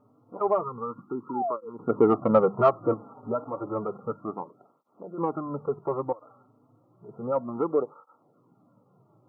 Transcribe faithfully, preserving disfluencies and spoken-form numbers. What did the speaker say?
Ja uważam, że w tej chwili powinniśmy się zastanawiać nad tym, jak ma wyglądać przyszły rząd. Będziemy o tym myśleć po wyborach. Jeśli miałbym wybór,